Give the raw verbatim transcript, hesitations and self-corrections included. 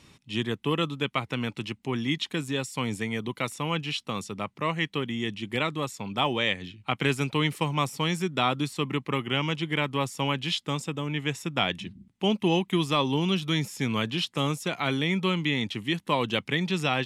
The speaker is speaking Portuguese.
diretora do Departamento de Políticas e Ações em Educação à Distância da Pró-Reitoria de Graduação da U E R J, apresentou informações e dados sobre o Programa de Graduação à Distância da Universidade. Pontuou que os alunos do ensino à distância, além do ambiente virtual de aprendizagem,